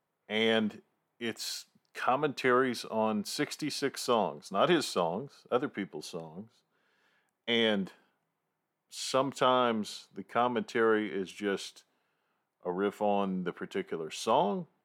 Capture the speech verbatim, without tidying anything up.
and it's commentaries on sixty-six songs, not his songs, other people's songs. And sometimes the commentary is just a riff on the particular song.